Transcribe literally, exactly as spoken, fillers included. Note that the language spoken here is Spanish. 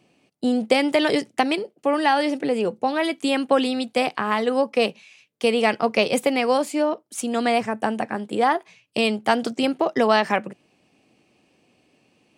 inténtenlo. Yo, también, por un lado, yo siempre les digo, pónganle tiempo límite a algo que, que digan, ok, este negocio, si no me deja tanta cantidad, en tanto tiempo lo voy a dejar.